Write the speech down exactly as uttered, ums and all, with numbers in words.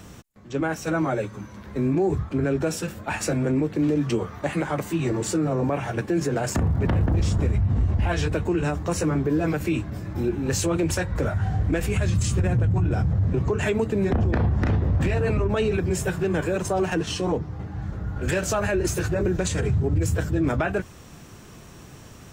جماعة السلام عليكم. نموت من القصف أحسن من نموت من الجوع. إحنا حرفيا وصلنا لمرحلة تنزل على السوق بدك تشتري حاجة تاكلها قسما بالله ما في، الأسواق مسكرة، ما في حاجة تشتريها تاكلها، الكل حيموت من الجوع. غير إنه المي اللي بنستخدمها غير صالحة للشرب، غير صالحة للاستخدام البشري وبنستخدمها بعد